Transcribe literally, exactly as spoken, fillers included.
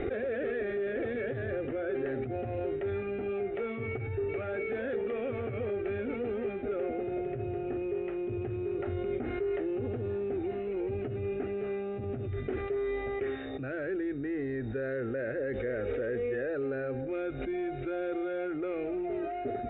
दलगत जलमति दरणं